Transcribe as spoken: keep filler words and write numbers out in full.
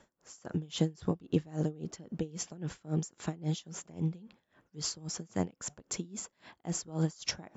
Submissions will be evaluated based on a firm's financial standing, resources and expertise, as well as track